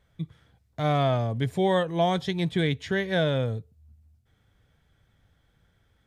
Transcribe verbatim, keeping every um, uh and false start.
uh, before launching into a trade. Uh,